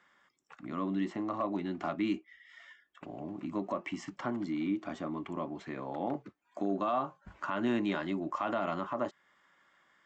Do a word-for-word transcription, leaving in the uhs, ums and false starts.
여러분들이 생각하고 있는 답이 어, 이것과 비슷한지 다시 한번 돌아보세요. 고가 가는이 아니고 가다라는 하다